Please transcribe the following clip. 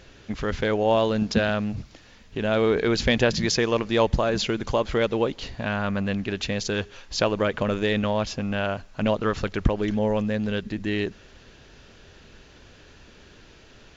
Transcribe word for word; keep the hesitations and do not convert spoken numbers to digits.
for a fair while, and um, you know, it was fantastic to see a lot of the old players through the club throughout the week, um, and then get a chance to celebrate kind of their night, and uh, a night that reflected probably more on them than it did their